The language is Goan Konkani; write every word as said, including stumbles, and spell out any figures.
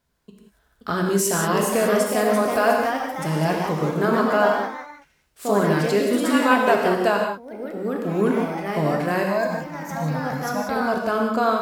आमी सारक्या रस्त्यान वतात जाल्यार खबर ना म्हाका. फोनाचेर दुसरी वाट दाखयता, पूण हो ड्रायव्हर खरोच वाटेर व्हरता आमकां.